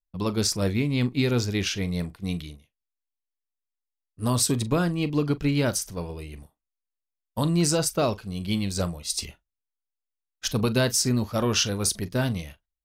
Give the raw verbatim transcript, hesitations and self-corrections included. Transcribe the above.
благословением и разрешением княгини. Но судьба не благоприятствовала ему. Он не застал княгини в замостье. Чтобы дать сыну хорошее воспитание,